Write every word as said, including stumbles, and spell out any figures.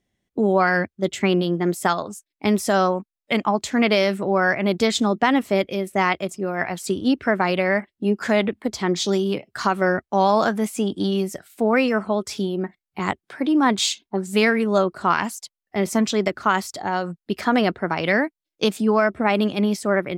or the training themselves. And so an alternative or an additional benefit is that if you're a C E provider, you could potentially cover all of the C Es for your whole team at pretty much a very low cost, essentially the cost of becoming a provider. If you're providing any sort of